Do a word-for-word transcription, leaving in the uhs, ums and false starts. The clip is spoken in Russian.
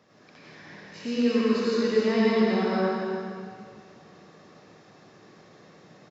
фильм супернянь два